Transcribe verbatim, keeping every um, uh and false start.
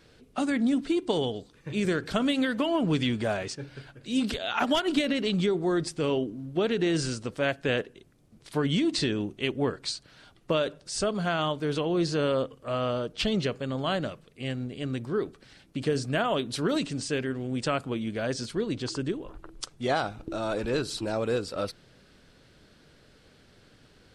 other new people either coming or going with you guys. You, I want to get it in your words, though. What it is is the fact that for you two, it works. But somehow there's always a, a change-up in the lineup in, in the group. Because now it's really considered, when we talk about you guys, it's really just a duo. Yeah, uh, it is. Now it is. Uh,